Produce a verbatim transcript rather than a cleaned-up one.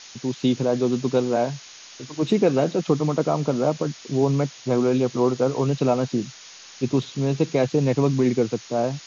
तू सीख रहा है, जो जो तू कर रहा है, तो तू कुछ ही कर रहा है, चाहे छोटा मोटा काम कर रहा है, बट वो उनमें रेगुलरली अपलोड कर, उन्हें चलाना चाहिए कि तू उसमें से कैसे नेटवर्क बिल्ड कर सकता है।